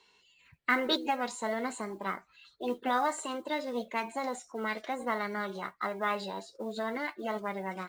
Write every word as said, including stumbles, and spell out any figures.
Àmbit de Barcelona Central. Inclou els centres ubicats a les comarques de l'Anoia, el Bages, Osona i el Berguedà.